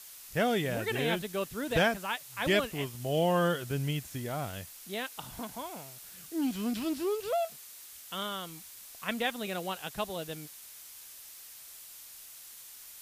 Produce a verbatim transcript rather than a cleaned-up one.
Hell yeah, We're going to have to go through that. That I, I gift was more than meets the eye. Yeah. um, I'm definitely going to want a couple of them.